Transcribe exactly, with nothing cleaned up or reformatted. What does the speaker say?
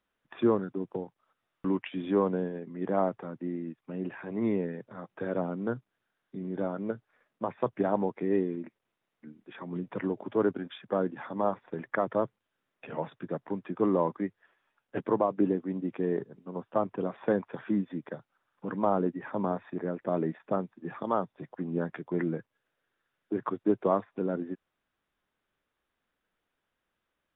dopo l'uccisione mirata di Ismail Haniyeh a Teheran, in Iran, ma sappiamo che diciamo, l'interlocutore principale di Hamas, il Qatar, che ospita appunto i colloqui, è probabile quindi che nonostante l'assenza fisica formale di Hamas, in realtà le istanze di Hamas e quindi anche quelle del cosiddetto asse della resistenza